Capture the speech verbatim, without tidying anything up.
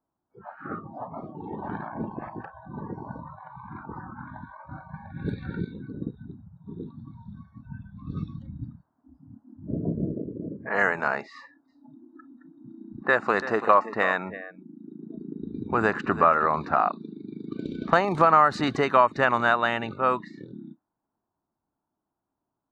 Very nice. Definitely a takeoff ten with extra butter on top. Plain Fun R C takeoff ten on that landing, folks.